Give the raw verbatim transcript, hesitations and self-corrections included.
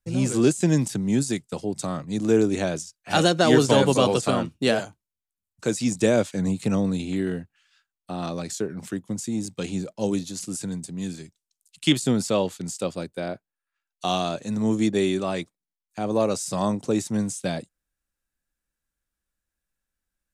he's listening to music the whole time. He literally has. I thought that was dope about the, the film. Yeah. Because he's deaf and he can only hear uh, like certain frequencies, but he's always just listening to music. He keeps to himself and stuff like that. Uh, in the movie, they like have a lot of song placements that